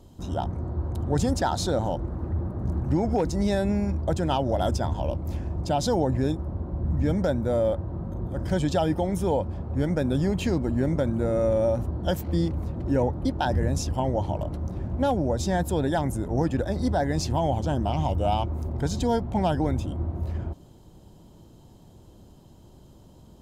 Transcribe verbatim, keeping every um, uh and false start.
提案。我先假设哈，如果今天呃就拿我来讲好了，假设我原原本的科学教育工作，原本的 YouTube， 原本的 F B 有一百个人喜欢我好了，那我现在做的样子，我会觉得，哎，一百个人喜欢我好像也蛮好的啊。可是就会碰到一个问题。